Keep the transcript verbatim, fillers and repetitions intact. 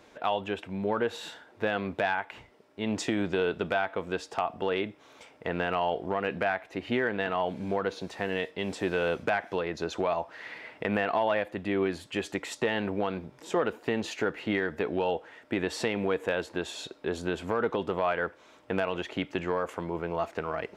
I'll just mortise them back into the, the back of this top blade, and then I'll run it back to here, and then I'll mortise and tenon it into the back blades as well. And then all I have to do is just extend one sort of thin strip here that will be the same width as this, as this vertical divider, and that'll just keep the drawer from moving left and right.